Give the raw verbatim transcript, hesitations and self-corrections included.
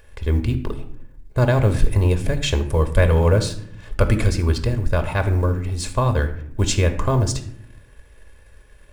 to him deeply, not out of any affection for Pheroras, but because he was dead without having murdered his father, which he had promised him.